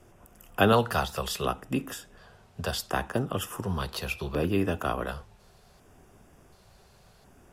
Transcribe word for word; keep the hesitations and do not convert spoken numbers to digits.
En el cas dels làctics, destaquen els formatges d'ovella i de cabra.